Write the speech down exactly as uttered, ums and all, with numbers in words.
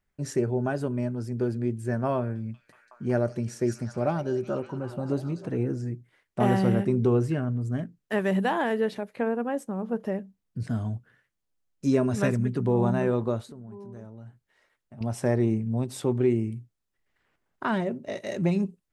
encerrou mais ou menos em dois mil e dezenove e ela tem seis temporadas, então ela começou em dois mil e treze. Então, olha só, já É, tem doze anos, né? é verdade, eu achava que ela era mais nova até. Não. E é uma série Mas muito muito boa, né? boa. Eu gosto muito dela. É uma série muito sobre. Ah, é, é é bem